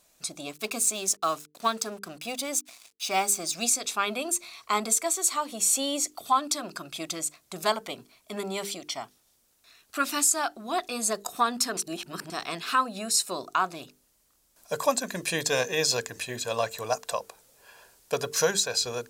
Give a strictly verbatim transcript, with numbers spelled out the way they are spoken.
to the efficacies of quantum computers, shares his research findings, and discusses how he sees quantum computers developing in the near future. Professor, what is a quantum computer and how useful are they? A quantum computer is a computer like your laptop, but the processor that